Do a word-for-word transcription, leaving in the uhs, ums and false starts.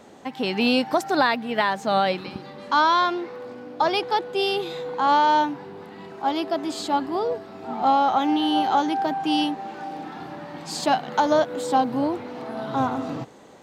खेरि कस्तो लागिरहेछ अहिले um अलिकति अलिकति स्ट्रगल अनि अलिकति स्ट्रगल